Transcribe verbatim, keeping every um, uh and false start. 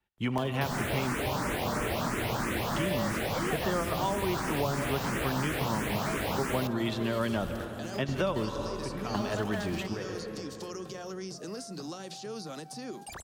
You might have the same genes, but there are always the ones looking for new homes for one reason or another, and those could come at a reduced rate. View photo galleries and listen to live shows on it too.